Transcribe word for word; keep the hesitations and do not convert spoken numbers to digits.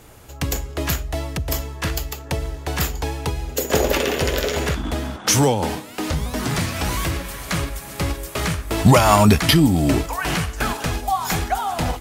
Draw. Round two.